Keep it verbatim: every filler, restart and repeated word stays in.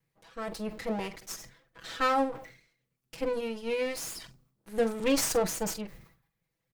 How do you connect? How can you use the resources you've